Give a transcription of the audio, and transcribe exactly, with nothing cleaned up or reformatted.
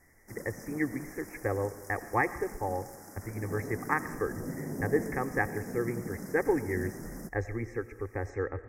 as Senior Research Fellow at Wycliffe Hall at the University of Oxford. Now this comes after serving for several years as a research professor of